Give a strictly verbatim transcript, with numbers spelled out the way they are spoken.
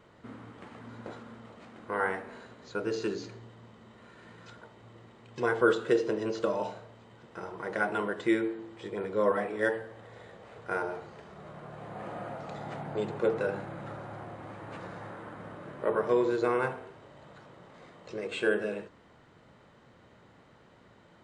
Alright, so this is my first piston install. Um, I got number two, which is going to go right here. Uh, need to put the rubber hoses on it to make sure that it